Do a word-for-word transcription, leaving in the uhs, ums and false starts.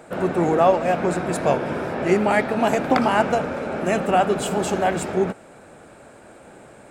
A cultura rural é a coisa principal. E aí marca uma retomada na entrada dos funcionários públicos.